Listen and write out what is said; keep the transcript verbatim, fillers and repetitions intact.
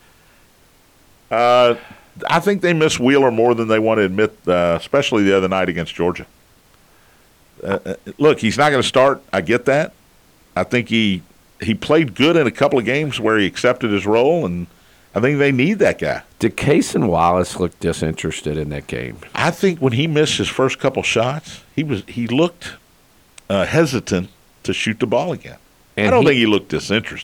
Uh, I think they miss Wheeler more than they want to admit, uh, especially the other night against Georgia. Uh, look, he's not going to start. I get that. I think he he played good in a couple of games where he accepted his role, and I think they need that guy. Did Cason Wallace look disinterested in that game? I think when he missed his first couple shots, he was he looked uh, hesitant to shoot the ball again. And I don't he, think he looked disinterested.